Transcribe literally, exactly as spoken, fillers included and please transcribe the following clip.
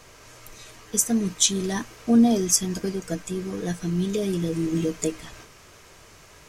Esta mochila une el centro educativo, la familia y la biblioteca.